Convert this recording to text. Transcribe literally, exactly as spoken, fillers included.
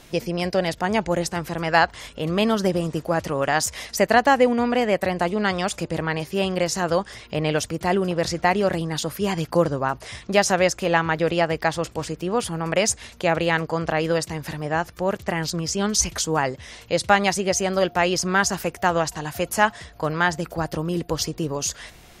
fallecimiento en España por esta enfermedad en menos de veinticuatro horas. Se trata de un hombre de treinta y un años que permanecía ingresado en el Hospital Universitario Reina Sofía de Córdoba. Ya sabes que la mayoría de casos positivos son hombres que habrían contraído esta enfermedad por transmisión sexual. España sigue siendo el país más afectado hasta la fecha, con más de cuatro mil positivos.